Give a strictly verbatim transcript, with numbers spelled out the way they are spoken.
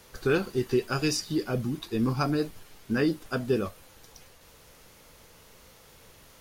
Les acteurs étaient Areski About et Mohamed Nait Abdellah.